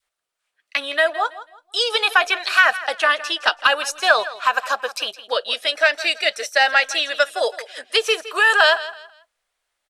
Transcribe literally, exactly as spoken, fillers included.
And you know what? Even if I didn't have a giant teacup, I would still have a cup of tea. What, you think I'm too good to stir my tea with a fork? This is Grilla!